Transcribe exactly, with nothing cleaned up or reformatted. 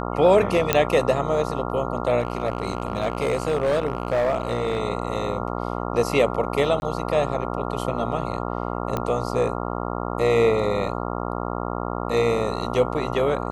Porque mira que, déjame ver si lo puedo encontrar aquí rapidito. Mira que ese brother buscaba, eh, eh, decía, ¿por qué la música de Harry Potter suena a magia? Entonces, eh, eh, yo, pu- yo,